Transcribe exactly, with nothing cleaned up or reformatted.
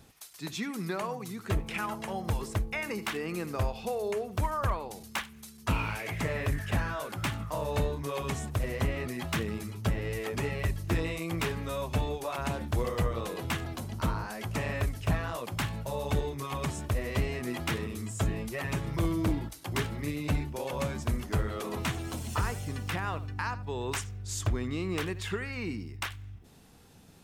Did you know you can count almost anything in the whole world? I can count almost anything, anything in the whole wide world. I can count almost anything. Sing and move with me, boys and girls. I can count apples swinging in a tree.